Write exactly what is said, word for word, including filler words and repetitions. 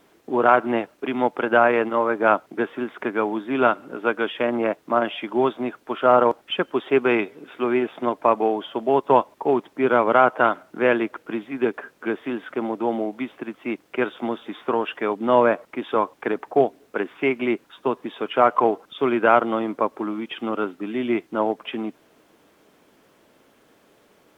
uradne primopredaje novega gasilskega vozila za gašenje manjših gozdnih požarov. Še posebej slovesno pa bo v soboto, ko odpira vrata velik prizidek gasilskemu domu v Bistrici, kjer smo si stroške obnove, ki so krepko presegli sto tisočakov, solidarno in pa polovično razdelili na občini